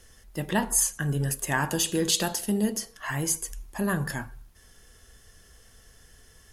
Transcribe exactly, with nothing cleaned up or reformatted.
Der Platz, an dem das Theaterspiel stattfindet, heißt Palanca.